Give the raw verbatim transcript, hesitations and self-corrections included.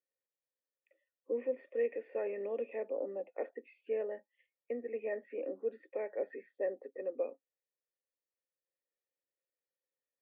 Hoeveel sprekers zou je nodig hebben om met artificiële intelligentie een goede spraakassistent te kunnen bouwen?